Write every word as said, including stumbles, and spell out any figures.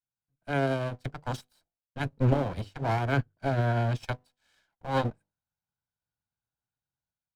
eh, type kost. Det må ikke være eh, kjøtt. Og